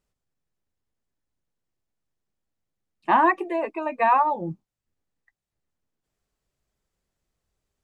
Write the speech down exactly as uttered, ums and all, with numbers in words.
Ah, que, de- que legal!